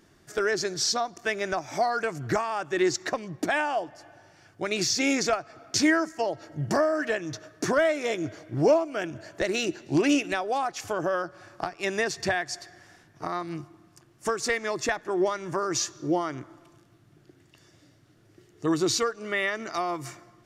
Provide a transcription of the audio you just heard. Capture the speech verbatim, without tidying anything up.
if there isn't something in the heart of God that is compelled when he sees a tearful, burdened, praying woman that he leaves. Now watch for her uh, in this text, um, First Samuel chapter one, verse one. There was a certain man of